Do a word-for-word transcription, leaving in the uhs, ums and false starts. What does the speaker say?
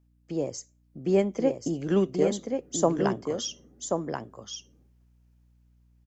pies, vientre pies, y glúteos vientre y son glúteos blancos. Son blancos.